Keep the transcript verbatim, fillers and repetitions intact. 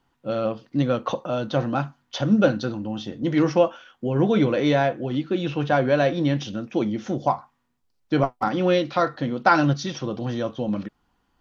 呃那个口呃叫什么成本这种东西。你比如说我如果有了 A I，我一个艺术家原来一年只能做一幅画，对吧？因为它可有大量的基础的东西要做嘛。